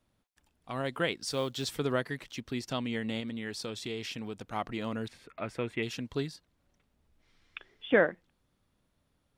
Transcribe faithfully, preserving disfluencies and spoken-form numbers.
All right, great. So just for the record, could you please tell me your name and your association with the Property Owners Association, please? Sure.